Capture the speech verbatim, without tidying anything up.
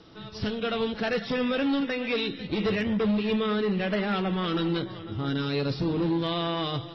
സങ്കടവും കരച്ചിലും വരുന്നുണ്ടെങ്കിൽ ഇത് രണ്ടും ഈമാനിന്റെ അടയാളമാണെന്ന് മഹാനായ റസൂലുള്ളാഹ്